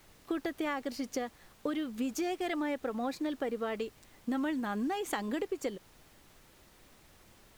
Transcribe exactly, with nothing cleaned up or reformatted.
കൂട്ടത്തെ ആകർഷിച്ച ഒരു വിജയകരമായ പ്രൊമോഷണൽ പരിപാടി നമ്മൾ നന്നായി സംഘടിപ്പിച്ചല്ലോ.